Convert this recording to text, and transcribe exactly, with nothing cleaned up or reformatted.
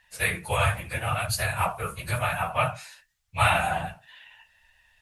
thì qua những cái đó em sẽ học được những cái bài học á mà